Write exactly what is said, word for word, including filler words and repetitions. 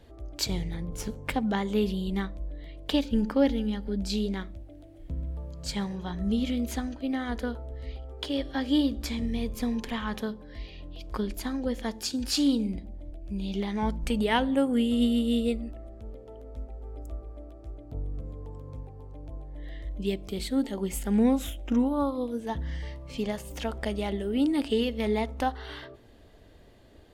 C'è una zucca ballerina che rincorre mia cugina. C'è un vampiro insanguinato che vagheggia in mezzo a un prato e col sangue fa cin cin nella notte di Halloween. Vi è piaciuta questa mostruosa filastrocca di Halloween che io vi ho letto